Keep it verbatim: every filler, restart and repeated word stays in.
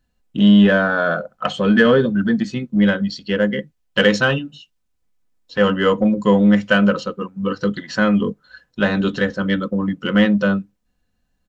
Y a, a sol de hoy, dos mil veinticinco, mira, ni siquiera que tres años, se volvió como que un estándar, o sea, todo el mundo lo está utilizando, las industrias están viendo cómo lo implementan.